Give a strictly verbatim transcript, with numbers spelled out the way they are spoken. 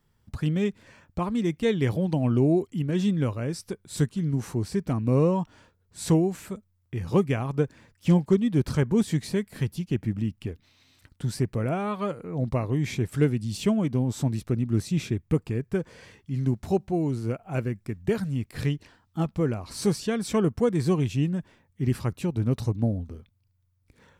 Primés, parmi lesquels les ronds dans l'eau imaginent le reste, ce qu'il nous faut c'est un mort, sauf et Regarde, qui ont connu de très beaux succès critiques et publics. Tous ces polars ont paru chez Fleuve Éditions et dont sont disponibles aussi chez Pocket. Ils nous proposent avec Dernier Cri un polar social sur le poids des origines et les fractures de notre monde.